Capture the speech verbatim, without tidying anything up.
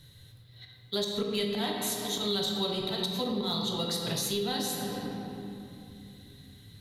Les propietats són les qualitats formals o expressives